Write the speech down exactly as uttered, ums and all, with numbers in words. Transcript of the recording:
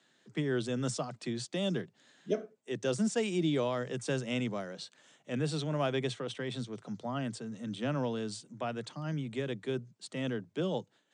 appears in the S O C two standard. Yep. It doesn't say E D R, it says antivirus. And this is one of my biggest frustrations with compliance in, in general is by the time you get a good standard built,